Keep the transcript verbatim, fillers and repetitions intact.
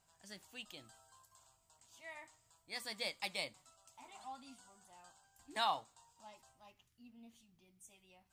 I said freaking. Sure. Yes, I did. I did. Edit all these words out. No. Like, like, even if you did say the F